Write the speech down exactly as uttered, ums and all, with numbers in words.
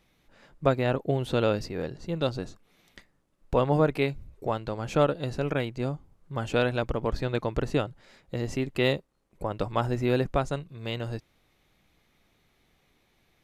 va a quedar un solo decibel, ¿sí? Entonces, podemos ver que cuanto mayor es el ratio, mayor es la proporción de compresión. Es decir que cuantos más decibeles pasan, menos decibelios.